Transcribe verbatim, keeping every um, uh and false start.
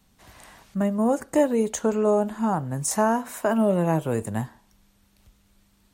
Mae modd gyrru trwy'r lôn hon yn saff yn ôl yr arwydd yna.